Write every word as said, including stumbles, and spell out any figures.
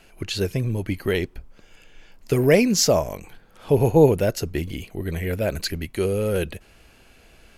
which is, I think, Moby Grape. The Rain Song. Ho, ho, ho, that's a biggie. We're going to hear that, and it's going to be good.